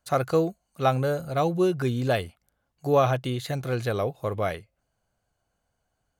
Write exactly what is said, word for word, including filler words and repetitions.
सारखौ लांनो रावबो गैयिलाय गुवाहाटी सेन्ट्रेल जेलआव हरबाय।